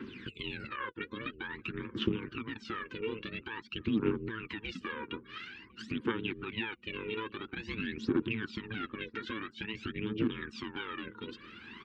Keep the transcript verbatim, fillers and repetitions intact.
Io applico le banche per suoi incremenziati monte di tasche per la Banca di Stato. Stefania Pagliatti, nominato alla presidenza, la prima assemblea con il tesoro azionista di maggioranza, Varincos.